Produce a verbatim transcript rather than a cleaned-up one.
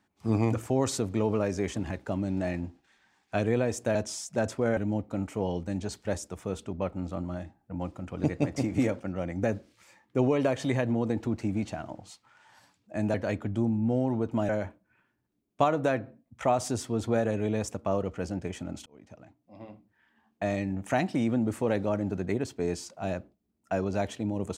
Mm-hmm. The force of globalization had come in, and I realized that's that's where remote control, then just press the first two buttons on my remote control to get my T V up and running. That the world actually had more than two T V channels, and that I could do more with my... Part of that process was where I realized the power of presentation and storytelling. Mm-hmm. And frankly, even before I got into the data space, I, I was actually more of a